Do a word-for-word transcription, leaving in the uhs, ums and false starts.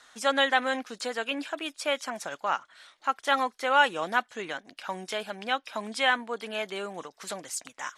비전을 담은 구체적인 협의체 창설과 확장 억제와 연합훈련, 경제협력, 경제안보 등의 내용으로 구성됐습니다.